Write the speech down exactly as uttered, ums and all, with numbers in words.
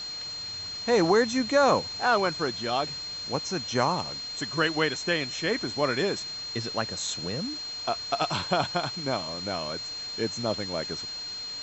Hey, where'd you go? I went for a jog. What's a jog? It's a great way to stay in shape is what it is. Is it like a swim? Uh, uh, no, no, it's, it's nothing like a swim.